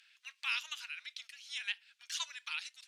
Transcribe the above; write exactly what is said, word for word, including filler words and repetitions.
มันปลาเข้ามาขนาดนั้นไม่กินก็เหี้ยแล้วมึงเข้าไปในป่าให้กู